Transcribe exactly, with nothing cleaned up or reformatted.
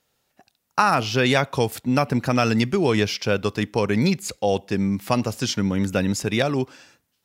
A że jako w, na tym kanale nie było jeszcze do tej pory nic o tym fantastycznym moim zdaniem serialu,